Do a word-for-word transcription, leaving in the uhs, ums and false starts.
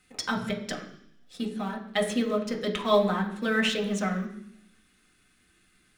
A victim, he thought, as he looked at the tall lad flourishing his arm.